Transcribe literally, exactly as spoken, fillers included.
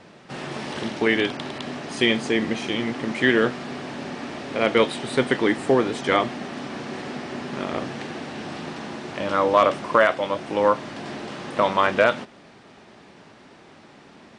completed C N C machine computer that I built specifically for this job. Uh, and a lot of crap on the floor. Don't mind that.